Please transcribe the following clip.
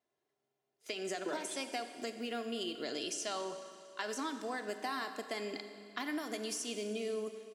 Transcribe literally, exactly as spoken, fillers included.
things out of right. plastic that like we don't need really. So I was on board with that, but then I don't know, then you see the new